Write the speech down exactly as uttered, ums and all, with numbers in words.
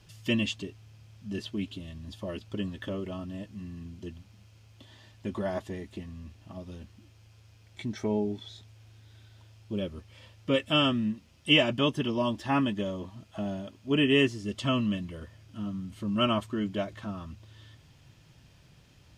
finished it this weekend as far as putting the code on it and the the graphic and all the controls, whatever. But um, yeah, I built it a long time ago. Uh, what it is is a tone mender um, from runoff groove dot com.